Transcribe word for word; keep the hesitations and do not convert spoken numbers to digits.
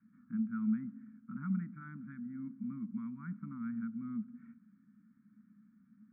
and tell me, but how many times have you moved? My wife and I have moved